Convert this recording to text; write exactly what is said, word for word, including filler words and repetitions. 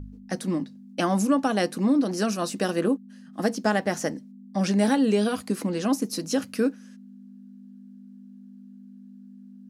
à tout le monde. Et en voulant parler à tout le monde, en disant « je veux un super vélo », en fait, il parle à personne. En général, l'erreur que font les gens, c'est de se dire que